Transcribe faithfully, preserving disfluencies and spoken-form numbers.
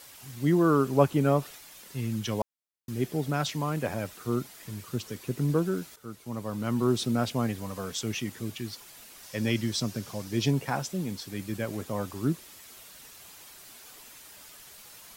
we were lucky enough in July Naples Mastermind to have Kurt and Krista Kippenberger. Kurt's one of our members of Mastermind. He's one of our associate coaches, and they do something called vision casting. And so they did that with our group.